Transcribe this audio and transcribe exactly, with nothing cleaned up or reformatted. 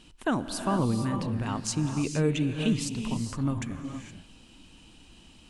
Phelps, following Manton about, seemed to be urging haste upon the promoter.